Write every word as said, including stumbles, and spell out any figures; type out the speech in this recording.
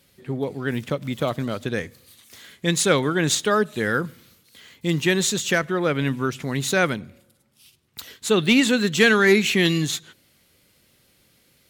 to what we're going to be talking about today. And so we're going to start there in Genesis chapter eleven and verse twenty-seven. So these are the generations